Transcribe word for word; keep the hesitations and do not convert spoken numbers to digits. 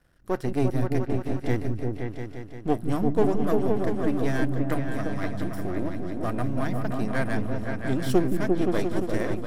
có thể gây ra các điều trên. Một nhóm cố vấn bao gồm các chuyên gia trong và ngoài chính phủ vào năm ngoái phát hiện ra rằng những xung phát như vậy có thể